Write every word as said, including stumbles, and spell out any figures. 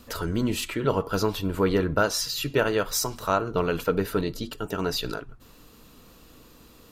La lettre minuscule représente une voyelle basse supérieure centrale dans l'alphabet phonétique international.